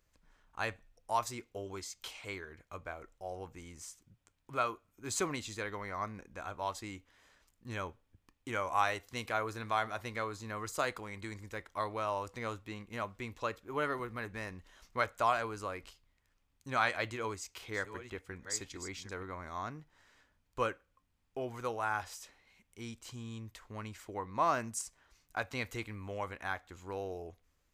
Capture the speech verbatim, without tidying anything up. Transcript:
I've obviously always cared about all of these, about, there's so many issues that are going on that I've obviously, you know, you know, I think I was an environment, I think I was, you know, recycling and doing things like are well, I think I was being, you know, being polite, whatever it might have been, where I thought I was like, you know, I, I did always care so for different situations that were going on, but over the last eighteen, twenty-four months, I think I've taken more of an active role